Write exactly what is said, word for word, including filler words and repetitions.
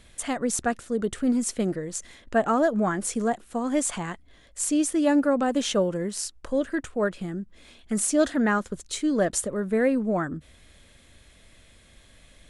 his hat respectfully between his fingers, but all at once he let fall his hat, seized the young girl by the shoulders, pulled her toward him, and sealed her mouth with two lips that were very warm.